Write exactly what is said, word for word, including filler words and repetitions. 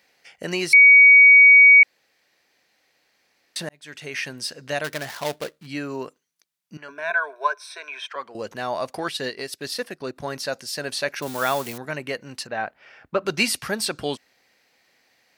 And these exhortations that are going to help you no matter what sin you struggle with. Now, of course, it, it specifically points out the sin of sexual immorality, and we're going to get into that. But but these principles